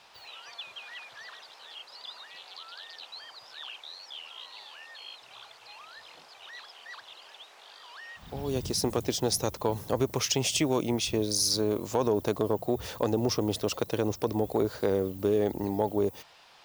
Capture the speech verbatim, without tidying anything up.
O, jakie sympatyczne statko. Oby poszczęściło im się z wodą tego roku. One muszą mieć troszkę terenów podmokłych, by mogły